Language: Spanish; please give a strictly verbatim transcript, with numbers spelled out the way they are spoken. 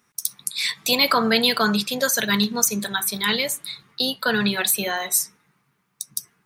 Tiene convenio con distintos organismos internacionales y con universidades.